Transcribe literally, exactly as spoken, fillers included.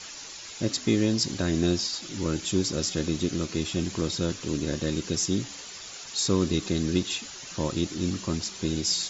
Experienced diners will choose a strategic location closer to their delicacy so they can reach for it in conspace.